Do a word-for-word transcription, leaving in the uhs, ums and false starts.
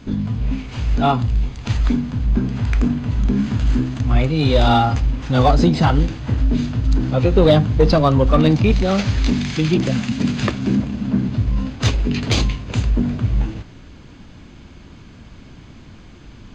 à, máy thì uh, nhỏ gọn xinh xắn. Và tiếp tục em, bên trong còn một con link kit nữa, link kit này.